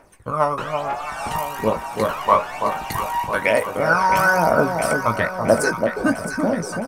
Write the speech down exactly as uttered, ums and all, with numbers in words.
Well, well, well, well, okay. Okay, that's it. That's it. Nice.